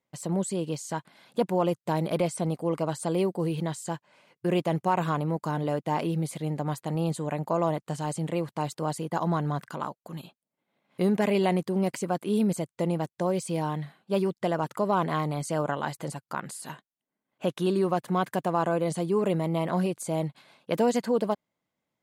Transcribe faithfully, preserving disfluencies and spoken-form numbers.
tässä musiikissa ja puolittain edessäni kulkevassa liukuhihnassa yritän parhaani mukaan löytää ihmisrintamasta niin suuren kolon, että saisin riuhtaistua siitä oman matkalaukkuni. Ympärilläni tungeksivat ihmiset tönivät toisiaan ja juttelevat kovaan ääneen seuralaistensa kanssa. He kiljuvat matkatavaroidensa juuri menneen ohitseen ja toiset huutavat